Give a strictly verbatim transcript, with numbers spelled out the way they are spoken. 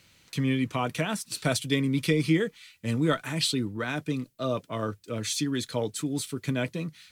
Community Podcast. It's Pastor Danny Mike here, and we are actually wrapping up our, our series called Tools for Connecting.